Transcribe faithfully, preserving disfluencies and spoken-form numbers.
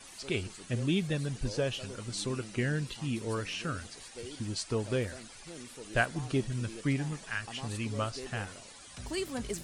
escape and leave them in possession of a sort of guarantee or assurance that he was still there. That would give him the freedom of action that he must have. Cleveland is